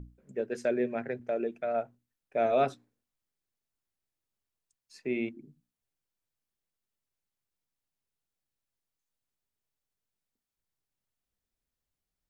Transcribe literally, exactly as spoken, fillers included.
ya te sale más rentable cada, cada vaso. Sí,